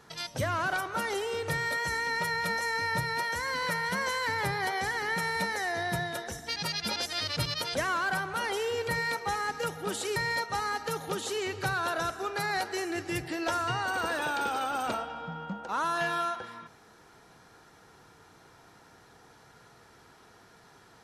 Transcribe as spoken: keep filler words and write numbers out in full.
ग्यारह महीने ग्यारह महीने बाद खुशी बाद खुशी का रब ने दिन दिखलाया। आया